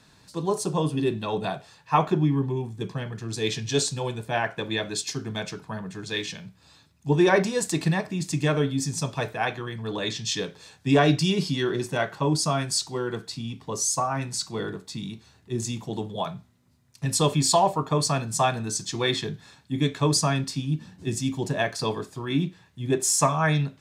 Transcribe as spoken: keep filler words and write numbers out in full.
But let's suppose we didn't know that. How could we remove the parameterization just knowing the fact that we have this trigonometric parameterization? Well, the idea is to connect these together using some Pythagorean relationship. The idea here is that cosine squared of t plus sine squared of t is equal to one. And so if you solve for cosine and sine in this situation, you get cosine t is equal to x over three. You get sine